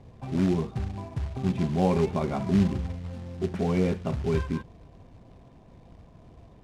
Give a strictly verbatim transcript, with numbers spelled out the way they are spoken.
rua, onde mora o vagabundo, o poeta, a poetisa.